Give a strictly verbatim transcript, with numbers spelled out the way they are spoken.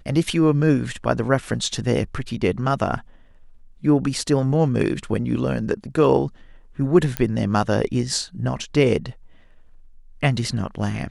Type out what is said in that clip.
And if you were moved by the reference to their pretty dead mother, you will be still more moved when you learn that the girl who would have been their mother is not dead, and is not Lamb.